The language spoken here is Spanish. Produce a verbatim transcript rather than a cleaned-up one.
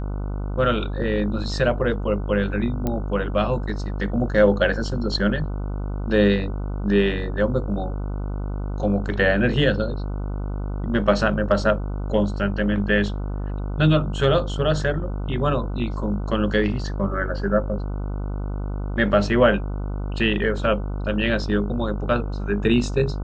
Bueno, eh, no sé si será por el, por, por el ritmo, por el bajo, que siente como que evocar esas sensaciones de, de, de hombre, como, como que te da energía, ¿sabes? Y me pasa, me pasa constantemente eso. No, no, suelo, suelo hacerlo y bueno, y con, con lo que dijiste, con lo de las etapas, me pasa igual. Sí, eh, o sea, también ha sido como épocas bastante tristes